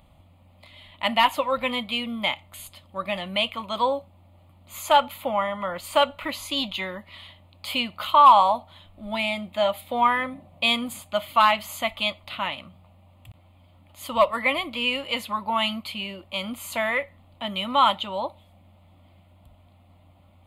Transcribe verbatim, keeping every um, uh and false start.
And that's what we're going to do next. We're going to make a little subform or sub-procedure to call when the form ends the five second time. So what we're going to do is we're going to insert a new module.